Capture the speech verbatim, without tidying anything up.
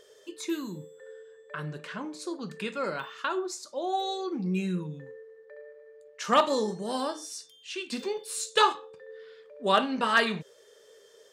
Too, and the council would give her a house all new. Trouble was, she didn't stop. One by